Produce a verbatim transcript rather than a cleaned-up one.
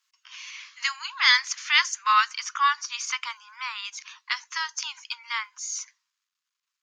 The women's first bout is currently second in weight and thirteenth in length.